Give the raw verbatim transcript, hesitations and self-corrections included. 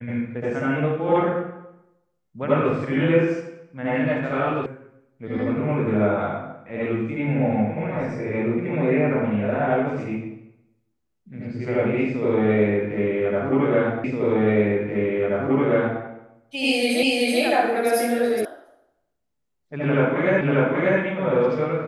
empezando por, bueno, los thrillers me han enganchado los, los últimos de la, el último, ¿cómo es? El último día de la humanidad, algo así. No sé si lo has visto, de, de la purga, visto de, de la purga. Sí, sí, sí, sí, la purga sí me lo he visto. El de la purga, el de la purga es el mismo de doce horas.